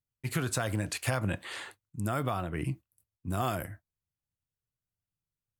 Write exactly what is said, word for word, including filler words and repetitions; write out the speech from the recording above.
He could have taken it to cabinet. No, Barnaby, no.